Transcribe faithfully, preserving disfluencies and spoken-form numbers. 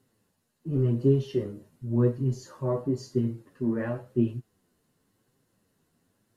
In addition, wood is harvested throughout the